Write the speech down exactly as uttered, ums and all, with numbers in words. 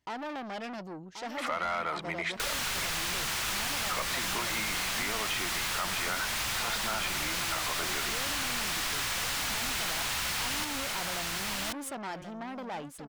ಅವಳ ಮರಣವು Farah ministra chlapci dlhí bieločierny kamžia sa snažili, ako vedeli. ಅವಳನ್ನು ಮರುಸಮಾಧಿ ಮಾಡಲಾಯಿತು.